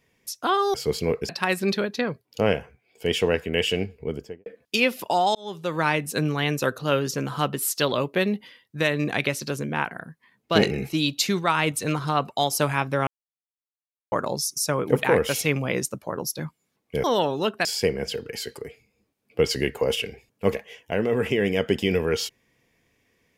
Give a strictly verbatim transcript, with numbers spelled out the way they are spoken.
Oh, so it's no, it's, it ties into it too. Oh yeah. Facial recognition with a ticket. If all of the rides and lands are closed and the hub is still open, then I guess it doesn't matter. But mm-mm. the two rides in the hub also have their own portals, so it would act the same way as the portals do. Yeah. Oh, look, that's same answer basically, but it's a good question. Okay, I remember hearing Epic Universe